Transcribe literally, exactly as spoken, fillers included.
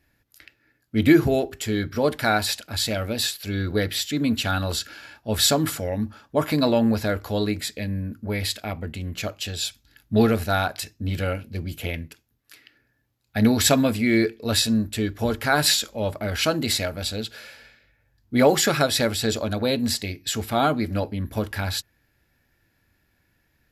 We do hope to broadcast a service through web streaming channels of some form, working along with our colleagues in West Aberdeen churches. More of that nearer the weekend. I know some of you listen to podcasts of our Sunday services. We also have services on a Wednesday. So far, we've not been podcasting.